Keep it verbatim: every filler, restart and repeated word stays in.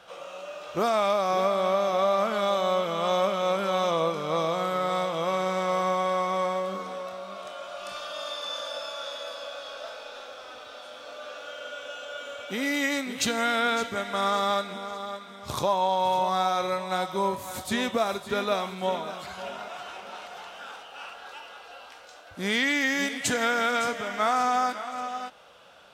این که به من خواهر نگفتی بر دلم ما، این که به من